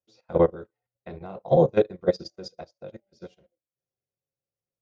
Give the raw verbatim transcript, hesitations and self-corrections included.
however, and not all of it embraces this aesthetic position.